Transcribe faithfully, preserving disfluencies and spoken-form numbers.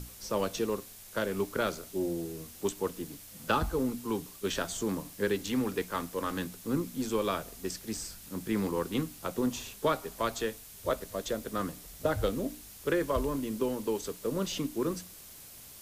sau a celor care lucrează cu, cu sportivii. Dacă un club își asumă regimul de cantonament în izolare, descris în primul ordin, atunci poate face, poate face antrenament. Dacă nu, reevaluăm din două în două săptămâni și în curând